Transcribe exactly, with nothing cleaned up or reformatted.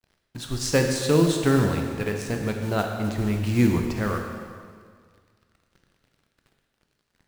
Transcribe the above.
This was said so sternly that it sent McNutt into an ague of terror.